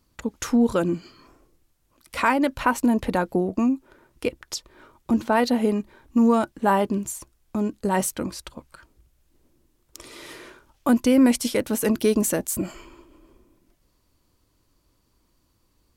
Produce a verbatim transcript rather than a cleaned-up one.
Strukturen, keine passenden Pädagogen gibt und weiterhin nur Leidens- und Leistungsdruck. Und dem möchte ich etwas entgegensetzen.